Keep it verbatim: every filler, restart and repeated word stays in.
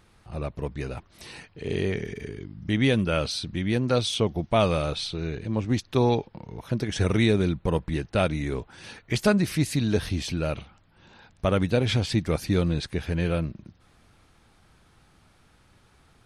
a la propiedad. Eh, viviendas, viviendas ocupadas. Eh, hemos visto gente que se ríe del propietario. ¿Es tan difícil legislar para evitar esas situaciones que generan